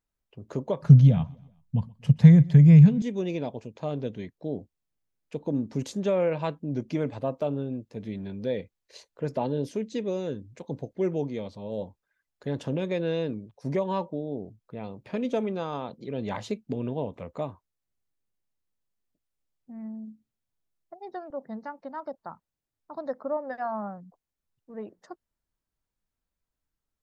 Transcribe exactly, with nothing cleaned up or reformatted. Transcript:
좀 극과 극이야. 막 저 되게 되게 현지 분위기 나고 좋다는 데도 있고 조금 불친절한 느낌을 받았다는 데도 있는데 그래서 나는 술집은 조금 복불복이어서 그냥 저녁에는 구경하고 그냥 편의점이나 이런 야식 먹는 건 어떨까? 음, 편의점도 괜찮긴 하겠다. 아, 근데 그러면 우리 첫